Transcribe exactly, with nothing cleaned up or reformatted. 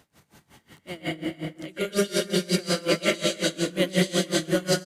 And it goes to